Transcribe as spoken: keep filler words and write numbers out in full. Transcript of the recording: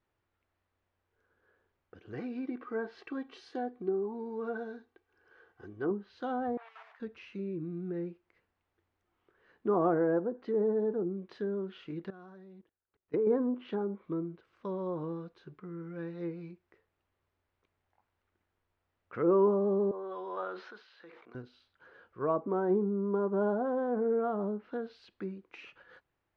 But Lady Prestwich said no word, and no sign could she make, nor ever did until she died, the enchantment for to break. Cruel was the sickness, robbed my mother of her speech,